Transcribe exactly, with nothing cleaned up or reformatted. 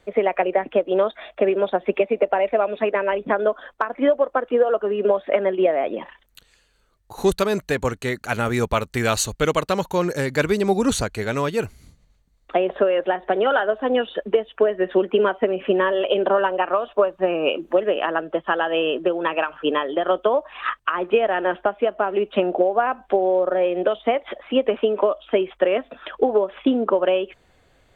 y la calidad que vimos, que vimos. Así que si te parece vamos a ir analizando partido por partido lo que vimos en el día de ayer. Justamente porque han habido partidazos, pero partamos con eh, Garbiñe Muguruza, que ganó ayer. Eso es, la española, dos años después de su última semifinal en Roland Garros, pues eh, vuelve a la antesala de, de una gran final. Derrotó ayer a Anastasia Pavlyuchenkova por en dos sets, siete cinco, seis tres. Hubo cinco breaks.